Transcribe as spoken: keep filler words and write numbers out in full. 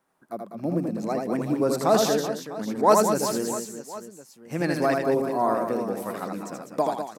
a, a moment in his life when he was kosher, when he wasn't a Swiss, him and his wife both are available for Chalitza. But